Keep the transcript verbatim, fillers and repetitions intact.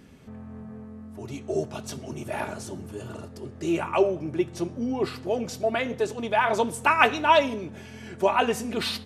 Wo die Oper zum Universum wird und der Augenblick zum Ursprungsmoment des Universums, da hinein, wo alles in Gestalt